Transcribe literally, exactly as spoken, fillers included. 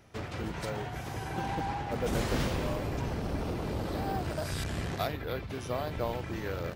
I, I designed all the uh,